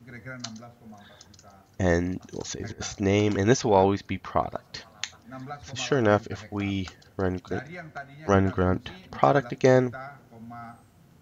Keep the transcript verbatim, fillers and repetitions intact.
And we'll say this name, and this will always be product. So sure enough, if we run run grunt product again,